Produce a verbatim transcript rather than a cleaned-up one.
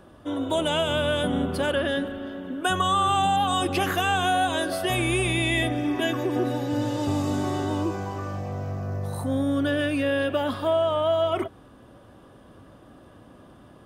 بلندتره به ما که خسته ایم بگو خونه بهار